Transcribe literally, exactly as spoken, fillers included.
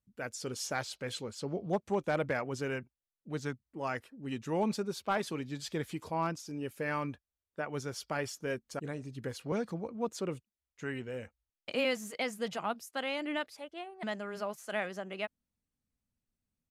that sort of SaaS specialist. So what, what brought that about? Was it a, was it like, were you drawn to the space, or did you just get a few clients and you found that was a space that, uh, you know, you did your best work, or what, what sort of drew you there? It was, is the jobs that I ended up taking and the results that I was ending up